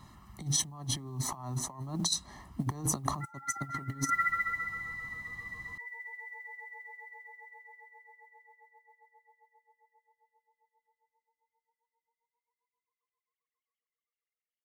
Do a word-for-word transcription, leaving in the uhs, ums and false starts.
Each module file format builds on concepts introduced